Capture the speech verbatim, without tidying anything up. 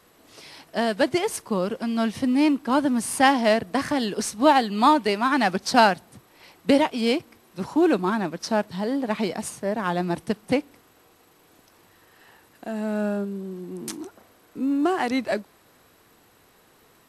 أه بدي اذكر انه الفنان كاظم الساهر دخل الاسبوع الماضي معنا بتشارت، برايك دخوله معنا بتشارت هل رح ياثر على مرتبتك؟ ما اريد أقول